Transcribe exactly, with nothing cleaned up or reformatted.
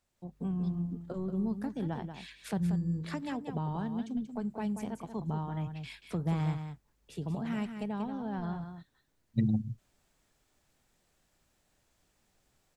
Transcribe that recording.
Ừm, ừ, đúng rồi, các thể loại phần khác nhau của bò ấy, nói chung quanh quanh sẽ là có phở bò này, phở gà, chỉ có mỗi hai cái đó thôi à. Ừ.